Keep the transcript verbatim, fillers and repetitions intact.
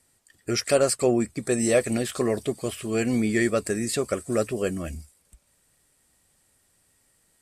Euskarazko Wikipediak noizko lortuko zuen milioi bat edizio kalkulatu genuen.